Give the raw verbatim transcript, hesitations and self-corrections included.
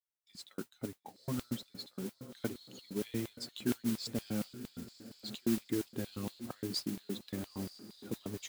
They start cutting corners, they start cutting Q A and security staff, security goes down, privacy goes down, telemetry